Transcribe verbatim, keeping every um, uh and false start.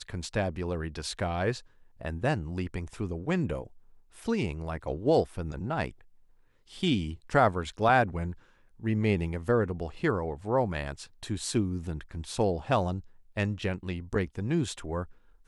constabulary disguise, and then leaping through the window, fleeing like a wolf in the night. He, Travers Gladwin, remaining a veritable hero of romance to soothe and console Helen and gently break the news to her